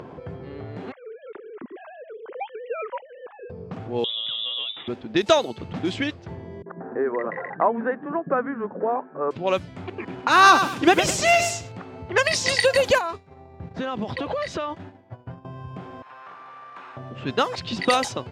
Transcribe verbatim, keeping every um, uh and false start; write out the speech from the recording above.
Wow. Tu vas te détendre toi tout de suite. Et voilà. Alors vous avez toujours pas vu je crois euh, pour la... Ah, il m'a mis six. Il m'a mis six de dégâts. C'est n'importe quoi ça. C'est dingue ce qui se passe.